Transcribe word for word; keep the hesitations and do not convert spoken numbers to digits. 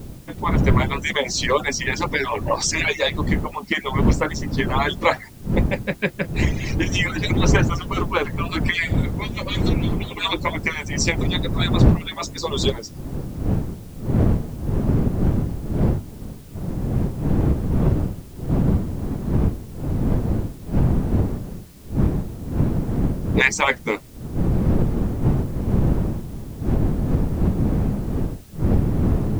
por el tema de las dimensiones y eso, pero no sé, hay algo que como que no me gusta ni siquiera el traje. Y digo, yo no sé, está súper fuerte, como que, bueno, como que diciendo ya que trae más problemas que soluciones. Exacto.